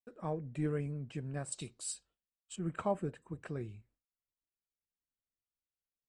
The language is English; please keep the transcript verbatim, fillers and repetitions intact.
out during gymnastics, she recovered quickly.